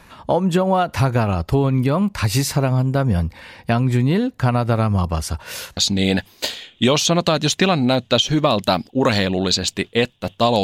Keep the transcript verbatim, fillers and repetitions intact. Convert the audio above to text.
엄정화 다가라 도원경 다시 사랑한다면 양준일 가나다라마바사. Niin, jos sanotaan, että jos tilanne näyttäisi hyvältä urheilullisesti, että talous